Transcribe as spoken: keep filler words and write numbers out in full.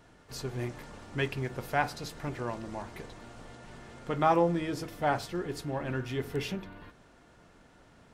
of ink, making it the fastest printer on the market. But not only is it faster, it's more energy efficient.